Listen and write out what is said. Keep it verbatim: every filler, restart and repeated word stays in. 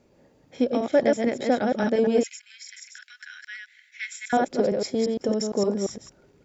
He offered a snapshot of other ways how to achieve those goals.